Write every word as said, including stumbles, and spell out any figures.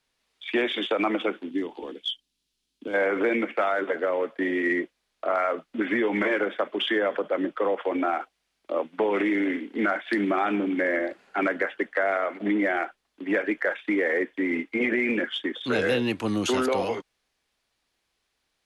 σχέσεις ανάμεσα στις δύο χώρες. Ε, δεν θα έλεγα ότι α, δύο μέρες απουσία από τα μικρόφωνα α, μπορεί να σημάνουν αναγκαστικά μια διαδικασία έτσι, ειρήνευσης. Ναι, ε, δεν υπονοούσα αυτό. Λόγου.